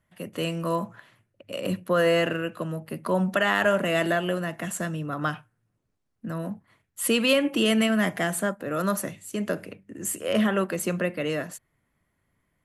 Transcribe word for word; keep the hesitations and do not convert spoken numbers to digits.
que tengo es poder como que comprar o regalarle una casa a mi mamá, ¿no? Si bien tiene una casa, pero no sé, siento que sí es algo que siempre he querido hacer.